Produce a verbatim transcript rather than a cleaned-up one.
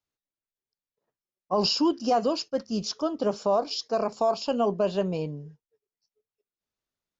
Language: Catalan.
Al sud hi ha dos petits contraforts que reforcen el basament.